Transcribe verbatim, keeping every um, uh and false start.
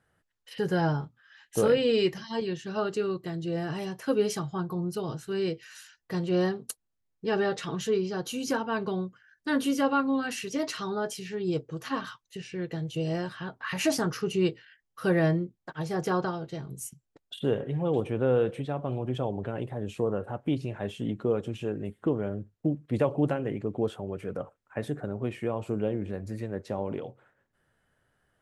是的，所对，以他有时候就感觉，哎呀，特别想换工作，所以感觉要不要尝试一下居家办公？但是居家办公呢，时间长了其实也不太好，就是感觉还还是想出去和人打一下交道这样子。是因为我觉得居家办公，就像我们刚刚一开始说的，它毕竟还是一个就是你个人孤比较孤单的一个过程，我觉得还是可能会需要说人与人之间的交流。